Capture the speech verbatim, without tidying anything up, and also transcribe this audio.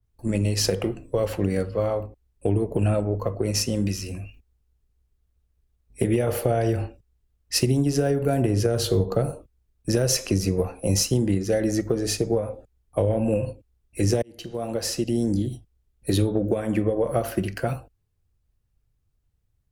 kkumi n'esatu Waafulu yavaawo olw'okunaabuuka kw'ensimbi zino. Ebyafaayo. Siringi za Uganda ezaasooka zaasikizibwa ensimbi ezaali zikozesebwa awamu ezaayitibwanga siringi ez'obugwanjuba bwa Afirika